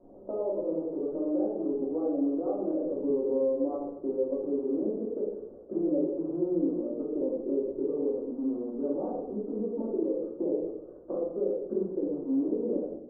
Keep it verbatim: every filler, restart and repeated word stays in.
Стало потому, что законодатель буквально недавно, это было в марте, в апреле месяце, принял изменения в закон о трудовом объединении для МАК и предусмотрел, что процесс присоединения